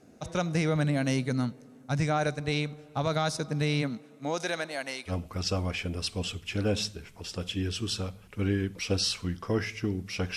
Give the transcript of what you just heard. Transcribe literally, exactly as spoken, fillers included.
വസ്ത്രം ദൈവം എന്നെ അണിയിക്കുന്നു, അധികാരത്തിൻ്റെയും അവകാശത്തിൻ്റെയും മോതിരം എന്നെ അണിയിക്കുന്നു. Ukazała się na sposób cielesny w postaci Jezusa, który przez swój Kościół